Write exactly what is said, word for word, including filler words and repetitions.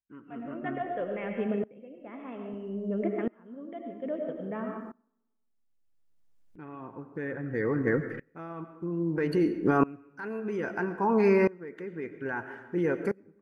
Ừm, Mình ừm, ừm, hướng đến ừm. đối tượng nào thì mình sẽ gắn trả hàng những cái sản phẩm hướng đến những cái đối tượng đó. Ờ, ok, anh hiểu, anh hiểu. Ờ, ừm, vậy thì ờ, anh bây giờ anh có nghe về cái việc là bây giờ các